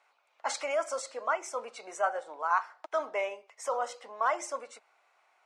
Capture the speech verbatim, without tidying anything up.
As crianças que mais são vitimizadas no lar também são as que mais são vitimizadas.